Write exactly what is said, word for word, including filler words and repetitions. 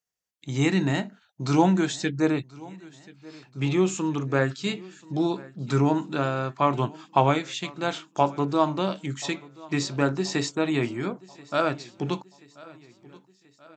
yerine drone gösterileri biliyorsundur belki bu drone e, pardon havai fişekler patladığı anda yüksek desibelde sesler yayıyor. Evet, bu da